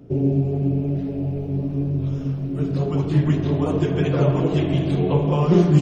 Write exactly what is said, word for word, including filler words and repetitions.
With the with the with the with the with the with the